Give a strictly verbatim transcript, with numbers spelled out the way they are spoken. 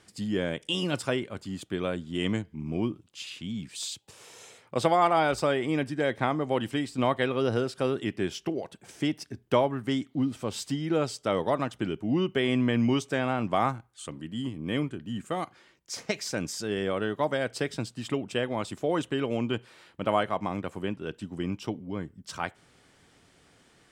De er en og tre, og de spiller hjemme mod Chiefs. Og så var der altså en af de der kampe, hvor de fleste nok allerede havde skrevet et stort, fedt W ud for Steelers, der jo godt nok spillede på udebane, men modstanderen var, som vi lige nævnte lige før, Texans. Og det kan godt være, at Texans de slog Jaguars i forrige spillerunde, men der var ikke ret mange, der forventede, at de kunne vinde to uger i træk.